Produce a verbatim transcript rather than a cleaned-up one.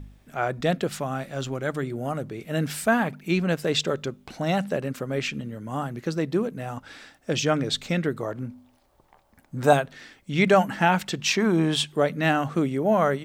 identify as whatever you want to be. And in fact, even if they start to plant that information in your mind, because they do it now as young as kindergarten, that you don't have to choose right now who you are.